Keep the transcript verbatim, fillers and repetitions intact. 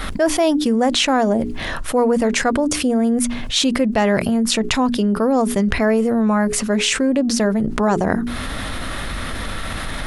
No thank you, let Charlotte, for with her troubled feelings she could better answer talking girls than parry the remarks of her shrewd observant brother.